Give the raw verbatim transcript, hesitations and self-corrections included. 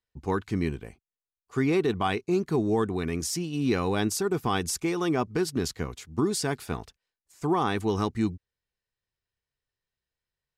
Support community. Created by Inc award-winning C E O and certified Scaling Up business coach Bruce Eckfeldt, Thrive will help you